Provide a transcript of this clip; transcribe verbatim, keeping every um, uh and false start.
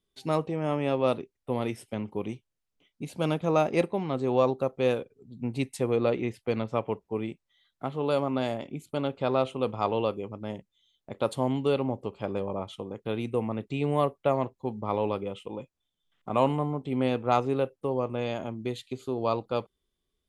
National টিমে আমি আবার তোমার স্পেন করি। স্পেনের খেলা এরকম না যে ওয়ার্ল্ড কাপে জিতছে বলে স্পেনে সাপোর্ট করি। আসলে মানে স্পেনের খেলা আসলে ভালো লাগে, মানে একটা ছন্দের মতো খেলে ওরা, আসলে একটা রিদম, মানে টিম ওয়ার্কটা আমার খুব ভালো লাগে আসলে। আর অন্যান্য টিমে ব্রাজিলের তো মানে বেশ কিছু ওয়ার্ল্ড কাপ